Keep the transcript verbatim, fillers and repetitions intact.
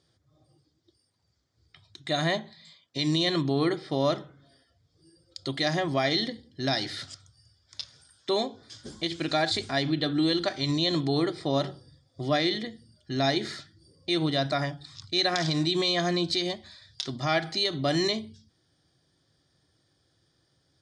तो क्या है, इंडियन बोर्ड फॉर, तो क्या है, वाइल्ड लाइफ। तो इस प्रकार से आई बी डब्ल्यू एल का Indian board for wild life ये हो जाता है। ये रहा हिंदी में यहाँ नीचे है। तो भारतीय वन्य